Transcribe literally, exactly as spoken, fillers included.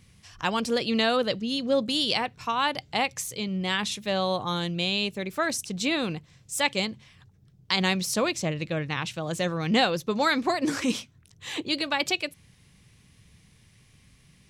I want to let you know that we will be at PodX in Nashville on May thirty-first to June second. And I'm so excited to go to Nashville, as everyone knows. But more importantly, you can buy tickets